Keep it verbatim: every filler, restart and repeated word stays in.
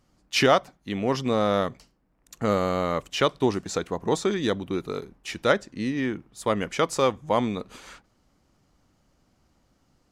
чат, и можно э, в чат тоже писать вопросы. Я буду это читать и с вами общаться. Вам...